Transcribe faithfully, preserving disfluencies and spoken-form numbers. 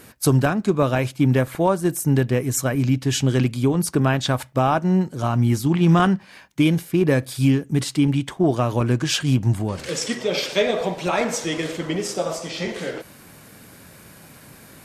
Zum Dank überreicht ihm der Vorsitzende der israelitischen Religionsgemeinschaft Baden, Rami Suleiman, den Federkiel, mit dem die Tora-Rolle geschrieben wurde. Es gibt ja strenge Compliance-Regeln für Minister, was Geschenke